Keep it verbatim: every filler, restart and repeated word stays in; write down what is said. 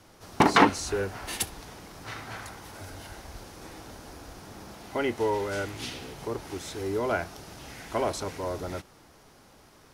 siis äh, honipoo äh, korpus ei ole kalasaba, aga nad